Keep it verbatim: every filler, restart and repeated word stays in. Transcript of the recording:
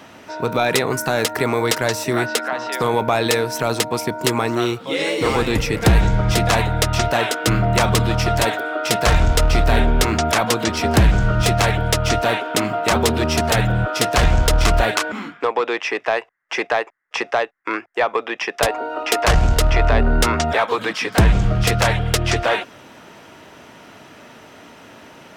Во дворе он ставит кремовый красивый. Снова болею сразу после пневмонии. Но буду читать, читать, читать. м, Я буду читать, читать, читать. м, Я буду читать, читать, читать. м, Я буду читать, читать, читать. Но буду читать, читать, читать. м, Я буду читать, читать, читать. м, Я буду читать, читать, читать.